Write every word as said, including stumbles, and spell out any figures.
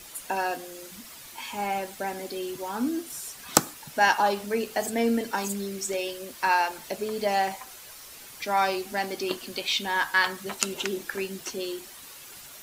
um, hair remedy ones, but I re at the moment I'm using um, Aveda Dry Remedy Conditioner and the Fuji Green Tea